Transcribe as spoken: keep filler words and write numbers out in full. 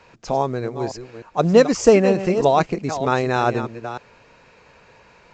time, and it was, I've never seen anything like it, this Maynard. And